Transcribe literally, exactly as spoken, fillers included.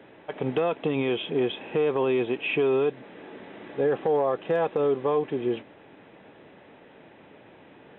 The conducting is, is heavily as it should. Therefore, our cathode voltage is